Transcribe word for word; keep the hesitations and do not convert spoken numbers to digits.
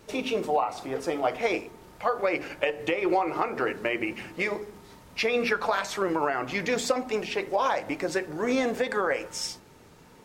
teaching philosophy at saying like, hey, partway at day one hundred maybe, you change your classroom around. You do something to shake. Why? Because it reinvigorates